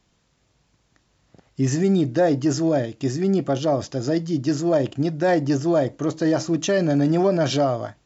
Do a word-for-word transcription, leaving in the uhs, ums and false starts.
Извини, дай дизлайк. Извини, пожалуйста, зайди, дизлайк. Не дай дизлайк. Просто я случайно на него нажала.